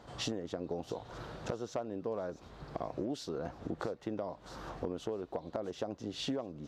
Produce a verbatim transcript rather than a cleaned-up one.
新人乡公所，他是三年多来啊无时无刻听到我们所有的广大的乡亲希望你